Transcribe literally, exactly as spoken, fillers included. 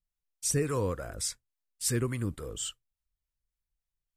Cero horas, cero minutos.